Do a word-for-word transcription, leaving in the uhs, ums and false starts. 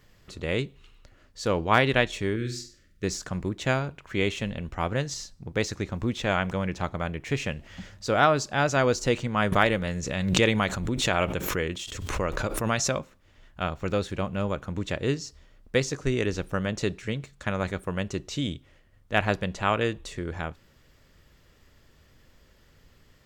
today. So why did I choose this kombucha creation in Providence? Well, basically kombucha, I'm going to talk about nutrition. So as, as I was taking my vitamins and getting my kombucha out of the fridge to pour a cup for myself, uh, for those who don't know what kombucha is, basically it is a fermented drink, kind of like a fermented tea that has been touted to have